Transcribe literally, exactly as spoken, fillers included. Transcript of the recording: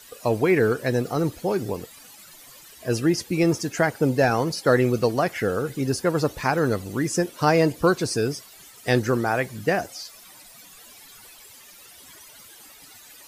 a waiter, and an unemployed woman. As Reese begins to track them down, starting with the lecturer, he discovers a pattern of recent high-end purchases and dramatic deaths.